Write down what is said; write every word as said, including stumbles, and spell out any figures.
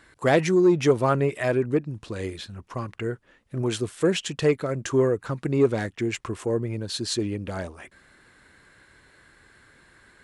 Gradually, Giovanni added written plays and a prompter, and was the first to take on tour a company of actors performing in a Sicilian dialect.